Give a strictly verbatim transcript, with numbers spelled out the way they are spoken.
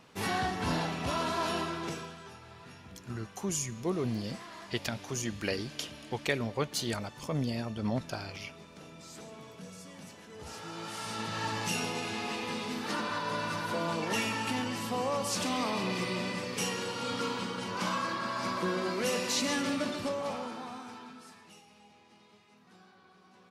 Le cousu bolognais est un cousu Blake auquel on retire la première de montage.